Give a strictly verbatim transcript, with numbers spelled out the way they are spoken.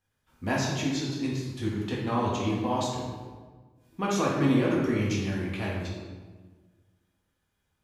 Massachusetts Institute of Technology in Boston, much like many other pre-engineering academies.